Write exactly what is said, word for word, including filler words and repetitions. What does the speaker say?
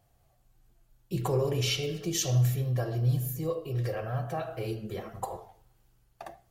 I colori scelti sono fin dall'inizio il granata e il bianco.